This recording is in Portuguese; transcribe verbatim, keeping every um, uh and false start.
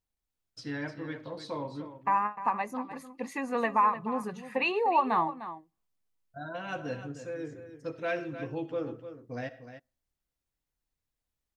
Se é aproveitar o sol, viu? Ah, tá, mas não pre- precisa levar blusa de frio ou não? Nada, você só traz roupa leve.